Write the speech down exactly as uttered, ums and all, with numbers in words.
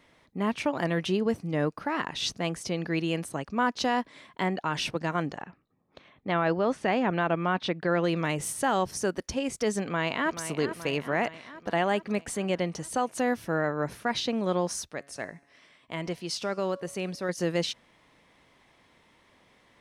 Natural energy with no crash, thanks to ingredients like matcha and ashwagandha. Now, I will say I'm not a matcha girly myself, so the taste isn't my absolute my, favorite, my, my, but I like mixing it into seltzer for a refreshing little spritzer. And if you struggle with the same sorts of issues,